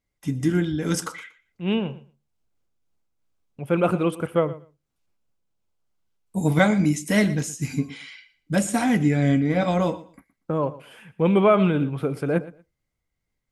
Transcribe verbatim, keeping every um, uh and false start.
تديله الاوسكار. امم وفيلم اخد الاوسكار فعلا. هو فعلا يستاهل بس. بس عادي يعني، هي اراء. اه. المهم بقى من المسلسلات،